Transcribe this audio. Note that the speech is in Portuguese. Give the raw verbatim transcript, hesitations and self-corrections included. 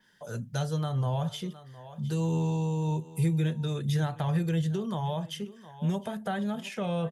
da Zona Norte do Rio Grande do, de Natal, Rio Grande do Norte, no Partage Norte Shopping.